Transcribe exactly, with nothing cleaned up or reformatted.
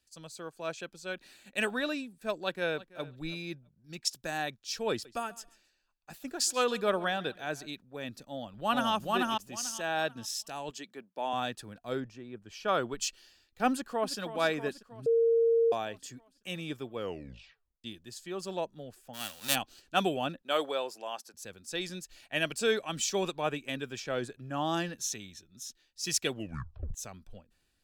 some sort of Flash episode. And it really felt like a, like a, a weird mixed bag choice. But I think I slowly got around it as it went on. One oh, half one half this sad, nostalgic goodbye to an O G of the show, which comes across in a way that goodbye to any of the Wells did. This feels a lot more final. Now, number one, no Wells lasted seven seasons. And number two, I'm sure that by the end of the show's nine seasons, Sisko will win at some point.